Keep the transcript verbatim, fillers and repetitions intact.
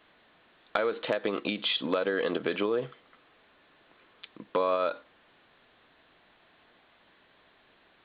I was tapping each letter individually, but